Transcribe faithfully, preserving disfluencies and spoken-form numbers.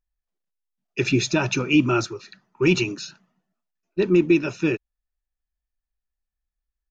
If you start your emails with "Greetings, let me be the first